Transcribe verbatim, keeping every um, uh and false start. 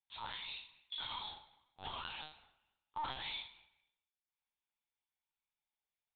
Three, two, one, play.